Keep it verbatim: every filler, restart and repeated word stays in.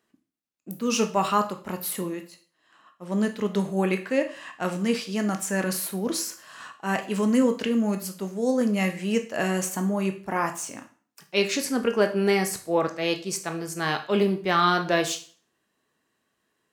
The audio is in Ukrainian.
дуже багато працюють. Вони трудоголіки, в них є на це ресурс, і вони отримують задоволення від самої праці. А якщо це, наприклад, не спорт, а якісь там, не знаю, олімпіада,